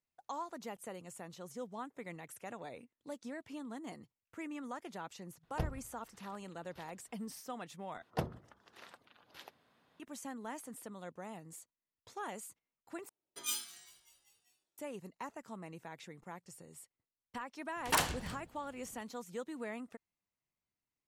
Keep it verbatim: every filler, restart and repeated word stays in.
All the jet-setting essentials you'll want for your next getaway, like European linen, premium luggage options, buttery soft Italian leather bags, and so much more. eighty percent less than similar brands. Plus, Quince safe and ethical manufacturing practices. Pack your bags with high-quality essentials you'll be wearing for